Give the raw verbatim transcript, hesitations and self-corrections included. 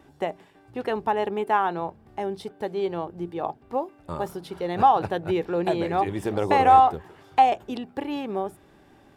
più che un palermitano è un cittadino di Pioppo, ah. questo ci tiene molto a dirlo Nino, eh beh, mi sembra però corretto. È il primo